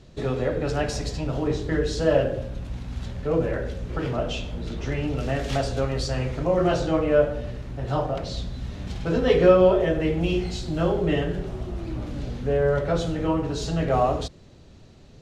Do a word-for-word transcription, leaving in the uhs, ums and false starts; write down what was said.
Go there because in Acts sixteen the Holy Spirit said, go there, pretty much. It was a dream, the man from Macedonia saying, come over to Macedonia and help us. But then they go and they meet no men. They're accustomed to going to the synagogues.